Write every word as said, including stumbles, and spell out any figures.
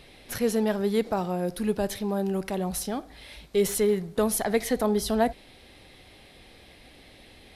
Très émerveillée par euh, tout le patrimoine local ancien. Et c'est dans, avec cette ambition-là